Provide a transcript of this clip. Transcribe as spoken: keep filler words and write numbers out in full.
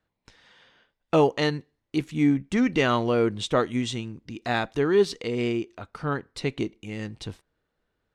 Oh, and if you do download and start using the app, there is a, a current ticket in to